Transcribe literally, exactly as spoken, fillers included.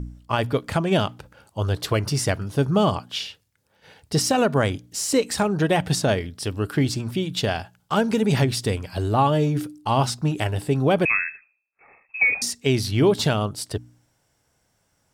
I've got coming up on the twenty-seventh of March. To celebrate six hundred episodes of Recruiting Future, I'm going to be hosting a live Ask Me Anything webinar. This is your chance to